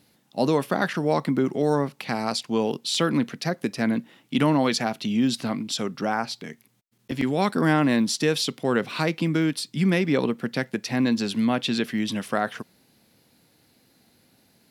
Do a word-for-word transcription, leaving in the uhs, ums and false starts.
Although a fracture walk-in boot or a cast will certainly protect the tendon, you don't always have to use something so drastic. If you walk around in stiff, supportive hiking boots, you may be able to protect the tendons as much as if you're using a fracture